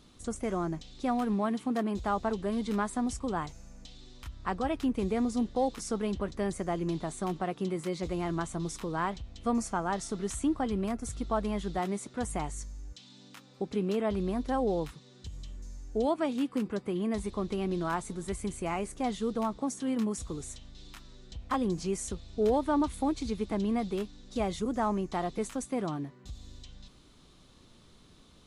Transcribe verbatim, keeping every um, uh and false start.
Testosterona, que é um hormônio fundamental para o ganho de massa muscular. Agora que entendemos um pouco sobre a importância da alimentação para quem deseja ganhar massa muscular, vamos falar sobre os cinco alimentos que podem ajudar nesse processo. O primeiro alimento é o ovo. O ovo é rico em proteínas e contém aminoácidos essenciais que ajudam a construir músculos. Além disso, o ovo é uma fonte de vitamina D, que ajuda a aumentar a testosterona.